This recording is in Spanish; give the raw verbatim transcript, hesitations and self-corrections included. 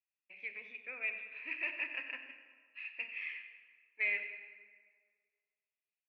Aquí en México, bueno. Pero